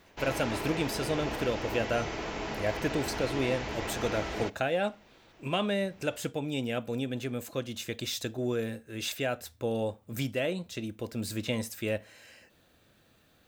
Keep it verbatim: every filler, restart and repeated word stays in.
Wracamy z drugim sezonem, który opowiada, jak tytuł wskazuje, o przygodach Hawkeye'a. Mamy dla przypomnienia, bo nie będziemy wchodzić w jakieś szczegóły, świat po V-Day, czyli po tym zwycięstwie